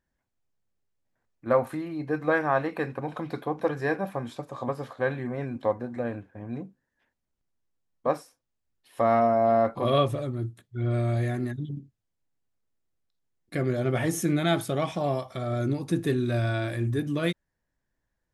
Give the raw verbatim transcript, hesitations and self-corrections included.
لو في ديدلاين عليك انت ممكن تتوتر زيادة، فمش هتعرف تخلصها في خلال اليومين بتوع الديدلاين، فاهمني؟ بس فكنت. اه فاهمك. آه يعني انا كامل، انا بحس ان انا بصراحه آه نقطه الديدلاين